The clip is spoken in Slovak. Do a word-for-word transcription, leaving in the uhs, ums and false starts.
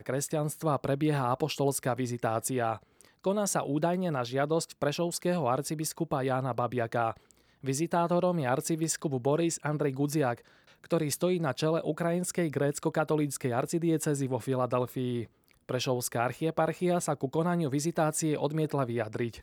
kresťanstva prebieha apoštolská vizitácia. Koná sa údajne na žiadosť prešovského arcibiskupa Jána Babiaka. Vizitátorom je arcibiskup Boris Andrej Gudziak, ktorý stojí na čele ukrajinskej grécko-katolíckej arcidiecézy vo Filadelfii. Prešovská archieparchia sa ku konaniu vizitácie odmietla vyjadriť.